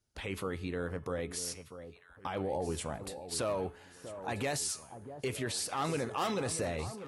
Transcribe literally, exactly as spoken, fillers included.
pay for a heater if it breaks. I will always rent. So I guess if you're, I'm gonna, I'm gonna say